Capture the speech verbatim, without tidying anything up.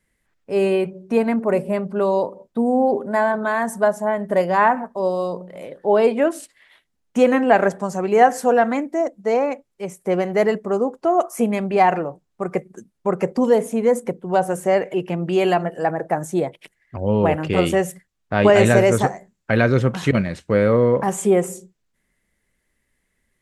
Eh, tienen, por ejemplo, tú nada más vas a entregar o, eh, o ellos tienen la responsabilidad solamente de este, vender el producto sin enviarlo, porque, porque tú decides que tú vas a ser el que envíe la, mer- la mercancía. Oh, Bueno, ok. entonces Hay, hay puede ser las dos, esa. hay las dos Ah, opciones. Puedo, así es.